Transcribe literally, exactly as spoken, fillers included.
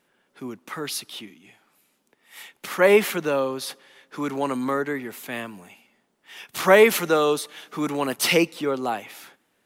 who would persecute you. Pray for those who would want to murder your family. Pray for those who would want to take your life.